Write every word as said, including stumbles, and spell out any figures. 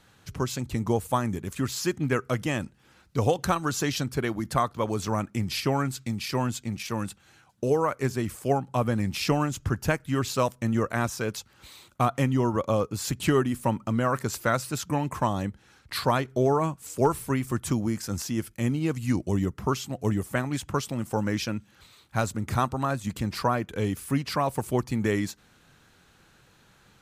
Each person can go find it. If you're sitting there, again, the whole conversation today we talked about was around insurance, insurance, insurance. Aura is a form of an insurance. Protect yourself and your assets uh, and your uh, security from America's fastest growing crime. Try Aura for free for two weeks and see if any of you or your personal or your family's personal information has been compromised. You can try a free trial for fourteen days.